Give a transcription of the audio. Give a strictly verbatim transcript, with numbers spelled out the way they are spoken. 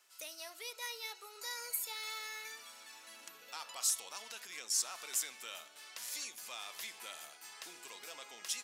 Tenham vida em abundância. A Pastoral da Criança apresenta Viva a Vida, um programa com dicas